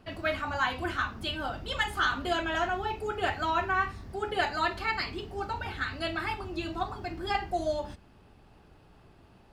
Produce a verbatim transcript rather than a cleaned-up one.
แต่กูไปทำอะไรกูถามจริงเหอะนี่มันสามเดือนมาแล้วนะเว้ยกูเดือดร้อนนะกูเดือดร้อนแค่ไหนที่กูต้องไปหาเงินมาให้มึงยืมเพราะมึงเป็นเพื่อนกู